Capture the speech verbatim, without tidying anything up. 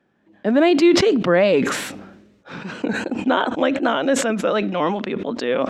And then I do take breaks. Not like not in a sense that like normal people do.